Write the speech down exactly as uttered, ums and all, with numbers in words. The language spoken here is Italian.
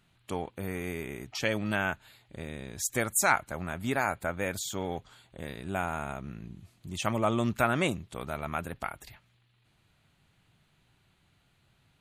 eh, c'è una eh, sterzata, una virata verso eh, la, diciamo, l'allontanamento dalla madrepatria.